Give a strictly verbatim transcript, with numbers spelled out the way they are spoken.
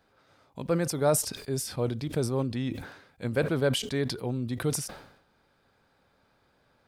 Und bei mir zu Gast ist heute die Person, die im Wettbewerb steht um die kürzeste